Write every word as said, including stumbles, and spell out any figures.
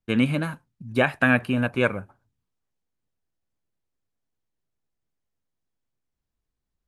alienígenas ya están aquí en la Tierra.